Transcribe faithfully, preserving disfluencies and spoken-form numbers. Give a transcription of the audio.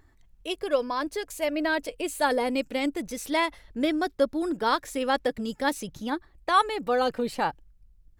इक रोमांचक सैमिनार च हिस्सा लैने परैंत्त जिसलै में म्हत्तवपूर्ण गाह्क सेवा तकनीकां सिक्खियां तां में बड़ा खुश हा।